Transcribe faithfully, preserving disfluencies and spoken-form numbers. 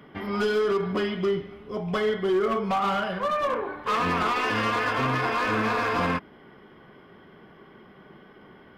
Little baby, a baby of mine.